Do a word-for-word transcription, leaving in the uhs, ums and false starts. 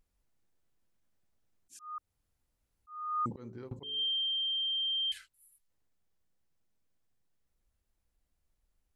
cincuenta y dos.